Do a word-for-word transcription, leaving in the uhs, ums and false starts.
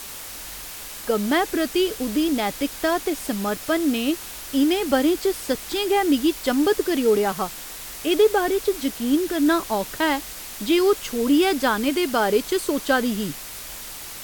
कम्मै प्रति उ'दी नैतिकता ते समर्पण ने इ'नें ब'रें च सच्चें गै मिगी चंभत करी ओड़ेआ हा। एह्दे बारे च जकीन करना औखा ऐ जे ओह् छोड़ियै जाने दे बारे च सोचा दी ही।